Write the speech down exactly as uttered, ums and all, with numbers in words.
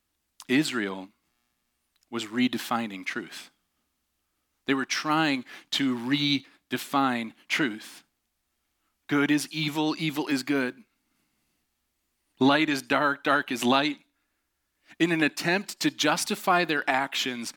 Israel was redefining truth. They were trying to redefine truth. Good is evil, evil is good. Light is dark, dark is light. In an attempt to justify their actions,